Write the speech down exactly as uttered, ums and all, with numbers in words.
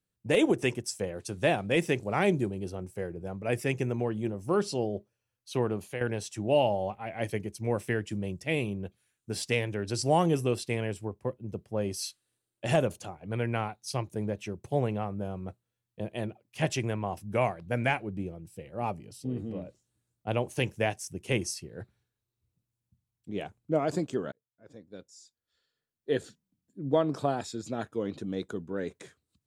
they would think it's fair to them. They think what I'm doing is unfair to them. But I think in the more universal sort of fairness to all, I, I think it's more fair to maintain the standards as long as those standards were put into place ahead of time and they're not something that you're pulling on them and, and catching them off guard. Then that would be unfair, obviously. Mm-hmm. But I don't think that's the case here. Yeah, no, I think you're right. I think that's if one class is not going to make or break